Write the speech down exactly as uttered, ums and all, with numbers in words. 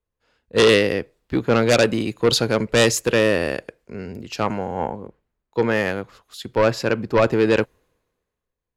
Ehm, più che una gara di corsa campestre, mhmm, diciamo come f si può essere abituati a vedere